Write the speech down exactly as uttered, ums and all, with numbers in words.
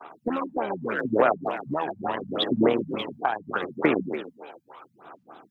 Well, well, well, well, well,